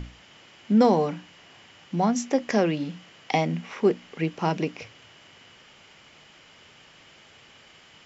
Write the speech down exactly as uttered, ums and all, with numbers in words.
Knorr Monster Curry and Food Republic